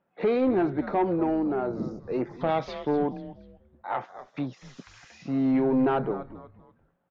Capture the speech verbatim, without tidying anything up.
Pain has become known as a fast food aficionado.